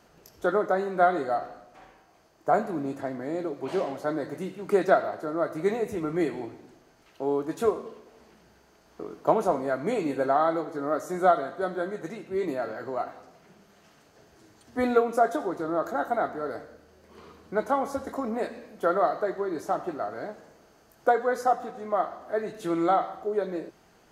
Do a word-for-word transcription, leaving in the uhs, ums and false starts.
ကျွန်တော်တိုင်းရင်းသားတွေကတန်းတူနေထိုင်မယ်လို့ဗိုလ်ချုပ်အောင်ဆန်းနဲ့ဂတိပြုခဲ့ကြတာကျွန်တော်ကဒီကနေ့အထိမမေ့ဘူးဟိုတချို့ခေါင်းဆောင်တွေကမေ့နေသလားလို့ကျွန်တော်ကစဉ်းစားတယ်ပြန်ပြန်ပြီးဂတိပေးနေရတယ်အခုကပင်လုံစာချုပ်ကိုကျွန်တော်ကခဏခဏပြောတယ်နှစ်ထောင်ဆယ်ခုနှစ်ကျွန်တော်ကအတိုက်ပွဲတွေစဖြစ်လာတယ်တိုက်ပွဲစဖြစ်ပြီးမှအဲ့ဒီဂျွန်လ၉ရက်နေ့